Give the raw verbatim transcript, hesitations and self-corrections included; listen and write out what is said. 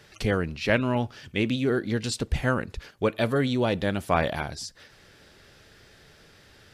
care in general. Maybe you're you're just a parent. Whatever you identify as.